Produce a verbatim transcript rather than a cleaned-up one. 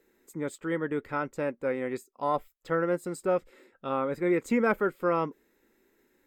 you know, stream or do content, uh, you know, just off tournaments and stuff. Um, it's going to be a team effort from